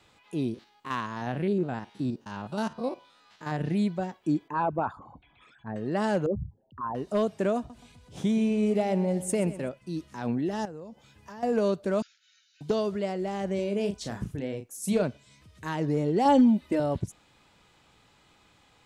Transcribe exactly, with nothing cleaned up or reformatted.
y arriba y abajo, arriba y abajo, al lado, al otro, gira en el centro y a un lado, al otro, doble a la derecha, flexión, adelante,